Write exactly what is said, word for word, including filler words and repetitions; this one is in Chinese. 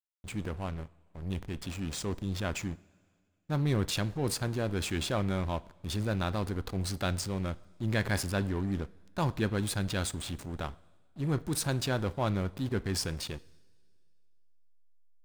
去的话呢，你也可以继续收听下去。那没有强迫参加的学校呢，你现在拿到这个通知单之后呢，应该开始在犹豫了，到底要不要去参加暑期辅导？因为不参加的话呢，第一个可以省钱，